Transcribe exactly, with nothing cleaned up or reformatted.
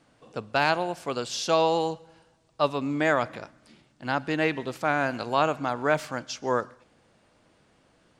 The Battle for the Soul of America. And I've been able to find a lot of my reference work